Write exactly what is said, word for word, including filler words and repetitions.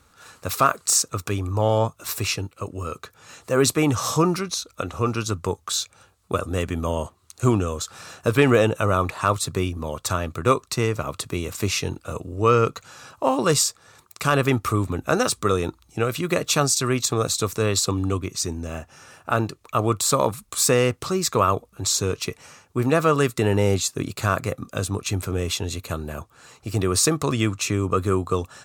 The facts of being more efficient at work. There has been hundreds and hundreds of books, well, maybe more, who knows, have been written around how to be more time productive, how to be efficient at work, all this kind of improvement. And that's brilliant. You know, if you get a chance to read some of that stuff, there's some nuggets in there. And I would sort of say, please go out and search it. We've never lived in an age that you can't get as much information as you can now. You can do a simple YouTube or Google